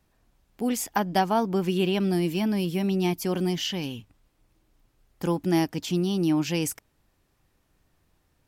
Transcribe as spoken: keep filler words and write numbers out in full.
Пульс отдавал бы в еремную вену ее миниатюрной шеи. Трупное окоченение уже иск...